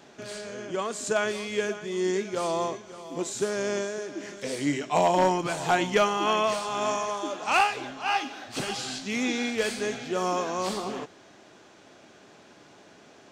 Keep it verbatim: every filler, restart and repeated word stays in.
یا سیدی یا حسین ای آب حیات ای ای کشتی نجات